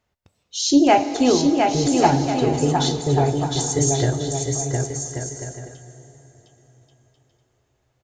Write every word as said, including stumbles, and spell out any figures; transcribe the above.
She had killed his son to avenge the right of the sister.